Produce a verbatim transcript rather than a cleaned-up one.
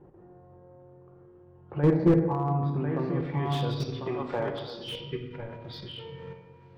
Place your palms in front of your future, in prayer position.